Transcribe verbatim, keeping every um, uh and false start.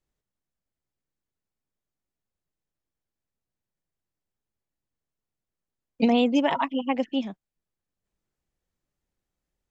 ما هي دي بقى احلى حاجه فيها.